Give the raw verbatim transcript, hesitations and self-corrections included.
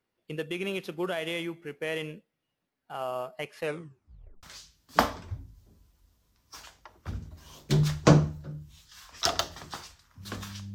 in the beginning, it's a good idea you prepare in uh, Excel.